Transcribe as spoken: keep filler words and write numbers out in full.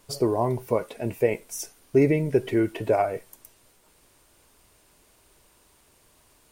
the wrong foot and faints, leaving the two to die.